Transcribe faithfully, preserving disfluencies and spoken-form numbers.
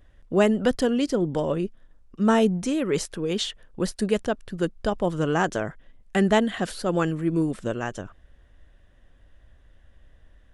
When but a little boy, my dearest wish was to get up to the top of the ladder and then have someone remove the ladder.